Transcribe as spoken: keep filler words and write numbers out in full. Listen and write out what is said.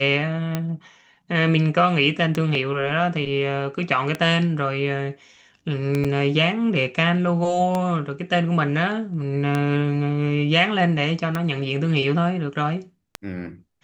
à, mình có nghĩ tên thương hiệu rồi đó thì uh, cứ chọn cái tên rồi uh, dán đề-can logo rồi cái tên của mình đó mình uh, dán lên để cho nó nhận diện thương hiệu thôi được rồi. Ừ.